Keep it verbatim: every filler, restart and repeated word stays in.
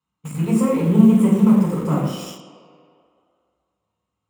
بس في فرق بين البيتزا دي ما بتتقطعش.